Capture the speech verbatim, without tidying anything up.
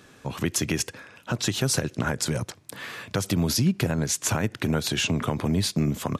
auch witzig ist, hat sicher Seltenheitswert. Dass die Musik eines zeitgenössischen Komponisten von